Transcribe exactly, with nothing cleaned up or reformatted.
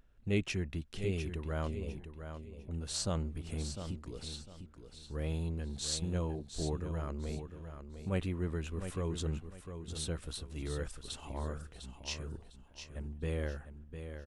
Nature decayed around me when the sun became heatless. Rain and snow poured around me. Mighty rivers were frozen. The surface of the earth was hard and chill and bare.